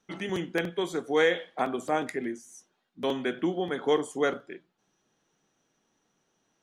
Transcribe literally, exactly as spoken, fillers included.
último intento se fue a Los Ángeles, donde tuvo mejor suerte.